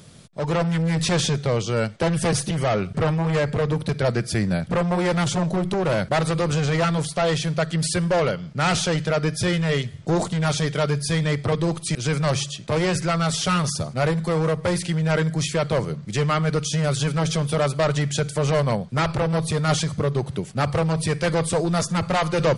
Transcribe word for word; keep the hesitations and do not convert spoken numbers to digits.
Ogromnie mnie cieszy to, że ten festiwal promuje produkty tradycyjne, promuje naszą kulturę. Bardzo dobrze, że Janów staje się takim symbolem naszej tradycyjnej kuchni, naszej tradycyjnej produkcji żywności. To jest dla nas szansa na rynku europejskim i na rynku światowym, gdzie mamy do czynienia z żywnością coraz bardziej przetworzoną, na promocję naszych produktów, na promocję tego, co u nas naprawdę dobre.